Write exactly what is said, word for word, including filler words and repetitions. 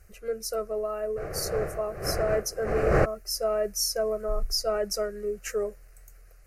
Arrangements of allylic sulfoxides, amine oxides, selen oxides are neutral.